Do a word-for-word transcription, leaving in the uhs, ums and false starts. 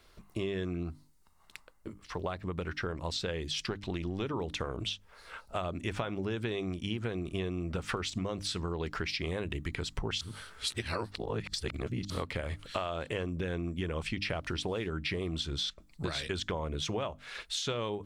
in, for lack of a better term, I'll say strictly literal terms, um, if I'm living even in the first months of early Christianity, because poor okay, uh, and then you know a few chapters later, James is is, right. is gone as well. So